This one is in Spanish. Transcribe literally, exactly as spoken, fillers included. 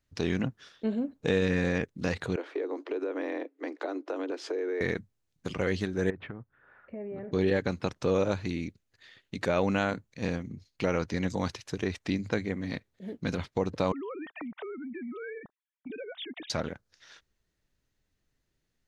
treinta y uno. Ujú. Eh, la discografía completa me, me encanta, me la sé de, del revés y el derecho. Qué bien. Podría cantar todas y, y cada una, eh, claro, tiene como esta historia distinta que me, Ujú. me transporta a un lugar distinto dependiendo de, de la canción que salga.